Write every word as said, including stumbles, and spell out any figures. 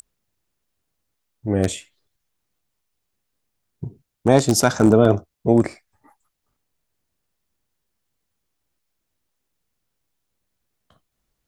ماشي. ماشي نسخن دماغنا، قول.